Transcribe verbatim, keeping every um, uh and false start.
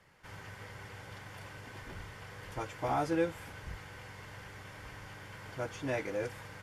touch positive, touch negative.